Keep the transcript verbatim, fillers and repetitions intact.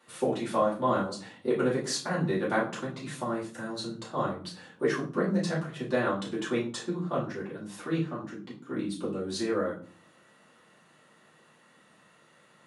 forty-five miles, it will have expanded about twenty-five thousand times, which will bring the temperature down to between two hundred and three hundred degrees below zero.